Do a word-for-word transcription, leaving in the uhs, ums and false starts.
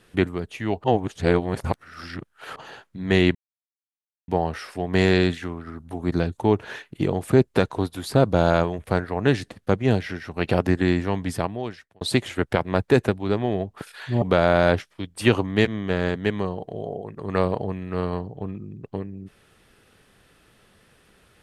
belle voiture. Oh, c'est on sera plus jeu. Mais bon, je fumais, je, je bourrais de l'alcool. Et en fait, à cause de ça, bah, en fin de journée, j'étais pas bien. Je, je regardais les gens bizarrement et je pensais que je vais perdre ma tête à bout d'un moment. Ouais. Bah, je peux te dire, même, euh, même, euh, on, on a, on, euh, on, on